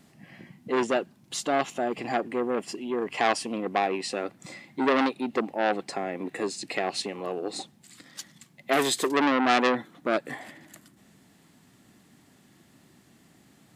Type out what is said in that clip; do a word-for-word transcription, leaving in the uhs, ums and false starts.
is that stuff that can help get rid of your calcium in your body. So you're going to eat them all the time because of the calcium levels. As just a little reminder, but